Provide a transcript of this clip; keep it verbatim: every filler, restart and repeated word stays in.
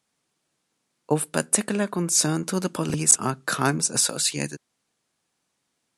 Of particular concern to the police are crimes associated with